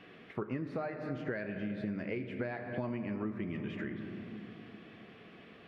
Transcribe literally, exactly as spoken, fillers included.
for insights and strategies in the H V A C, plumbing, and roofing industries.